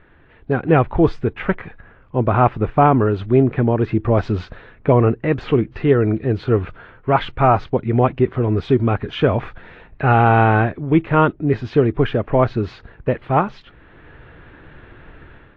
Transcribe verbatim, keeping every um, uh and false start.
Now, now, of course, the trick on behalf of the farmer is when commodity prices go on an absolute tear and, and sort of rush past what you might get for it on the supermarket shelf, uh, we can't necessarily push our prices that fast.